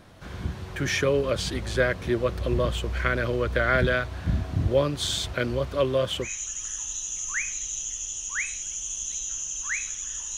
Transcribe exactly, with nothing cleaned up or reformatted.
to show us exactly what Allah subhanahu wa ta'ala wants and what Allah subhanahu